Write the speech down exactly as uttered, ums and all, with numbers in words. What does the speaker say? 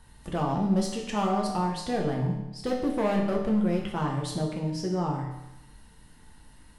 Vidal, Mister Charles R. Sterling, stood before an open grate fire smoking a cigar.